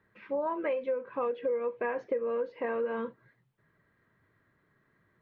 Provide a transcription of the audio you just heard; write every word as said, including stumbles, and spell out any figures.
Four major cultural festivals held on